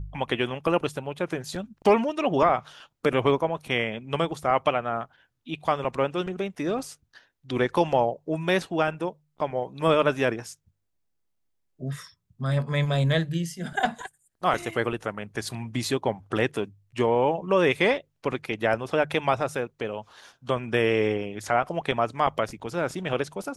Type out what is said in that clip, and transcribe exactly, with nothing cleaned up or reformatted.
Como que yo nunca le presté mucha atención. Todo el mundo lo jugaba, pero el juego como que no me gustaba para nada. Y cuando lo probé en dos mil veintidós, duré como un mes jugando como nueve horas diarias. Uf, me, me imagino el vicio. No, este juego literalmente es un vicio completo. Yo lo dejé porque ya no sabía qué más hacer, pero donde salgan como que más mapas y cosas así, mejores cosas,